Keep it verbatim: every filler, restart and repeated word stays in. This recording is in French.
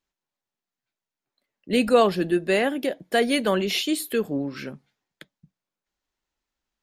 Les gorges de Berg taillées dans les schistes rouges.